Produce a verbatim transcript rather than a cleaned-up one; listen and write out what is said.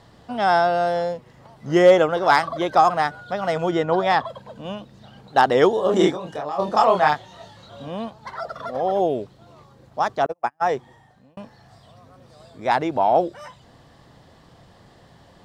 uh, dê luôn nè các bạn, dê con nè, mấy con này mua về nuôi nha. Ừ. Đà điểu ở gì con con có luôn nè. Ừ. Ồ, quá trời các bạn ơi. Ừ. Gà đi bộ.